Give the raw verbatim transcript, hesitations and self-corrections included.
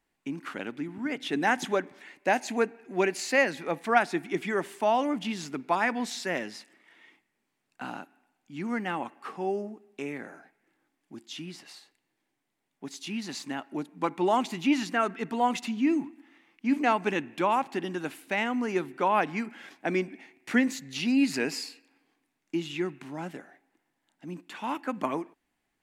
incredibly rich. And that's what that's what, what it says for us. If, if you're a follower of Jesus, the Bible says uh, you are now a co-heir with Jesus. What's Jesus now? What, what belongs to Jesus now, it belongs to you. You've now been adopted into the family of God. You, I mean, Prince Jesus is your brother. I mean, talk about